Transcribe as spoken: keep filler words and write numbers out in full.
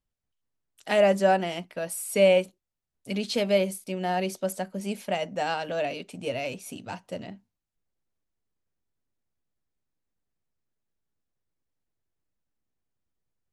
Hai ragione, ecco, se riceveresti una risposta così fredda, allora io ti direi sì, vattene.